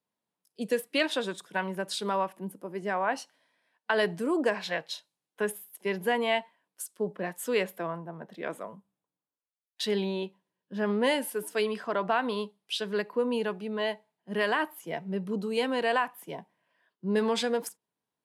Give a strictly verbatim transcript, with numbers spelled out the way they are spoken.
I to jest pierwsza rzecz, która mnie zatrzymała w tym, co powiedziałaś. Ale druga rzecz to jest stwierdzenie, współpracuję z tą endometriozą. Czyli, że my ze swoimi chorobami przewlekłymi robimy relacje. My budujemy relacje. My możemy